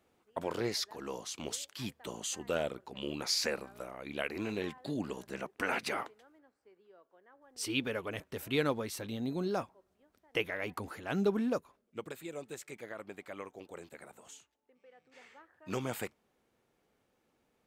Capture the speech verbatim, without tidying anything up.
Aborrezco los mosquitos, sudar como una cerda y la arena en el culo de la playa. Sí, pero con este frío no podéis salir a ningún lado. Te cagáis congelando, pues loco. Lo prefiero antes que cagarme de calor con cuarenta grados. No me afecta.